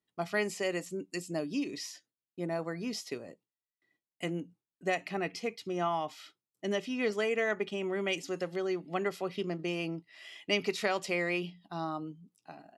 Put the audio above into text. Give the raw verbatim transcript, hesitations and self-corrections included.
my friend said, it's, it's no use. You know, we're used to it. And that kind of ticked me off. And a few years later, I became roommates with a really wonderful human being named Cottrell Terry. Um, uh,